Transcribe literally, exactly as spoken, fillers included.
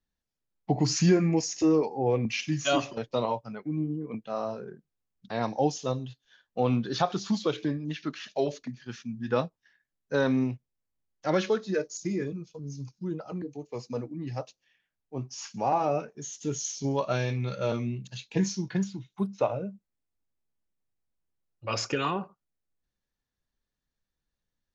fokussieren musste und schließlich Ja. vielleicht dann auch an der Uni und da, naja, im Ausland. Und ich habe das Fußballspielen nicht wirklich aufgegriffen wieder. Ähm, aber ich wollte dir erzählen von diesem coolen Angebot, was meine Uni hat. Und zwar ist es so ein, ähm, ich- kennst du, kennst du Futsal? Was genau?